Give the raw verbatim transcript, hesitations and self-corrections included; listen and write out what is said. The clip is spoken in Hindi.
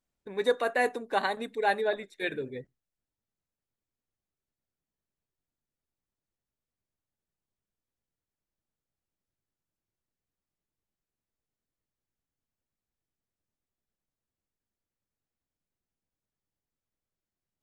मुझे पता है तुम कहानी पुरानी वाली छेड़ दोगे।